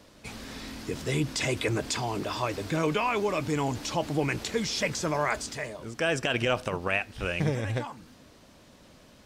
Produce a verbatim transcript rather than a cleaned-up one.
If they'd taken the time to hide the gold, I would have been on top of them in two shakes of a rat's tail. This guy's got to get off the rat thing. Here they come.